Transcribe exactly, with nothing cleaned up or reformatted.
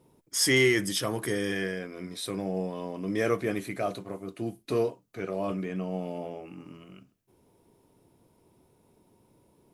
Sì, diciamo che mi sono non mi ero pianificato proprio tutto, però almeno, mhmm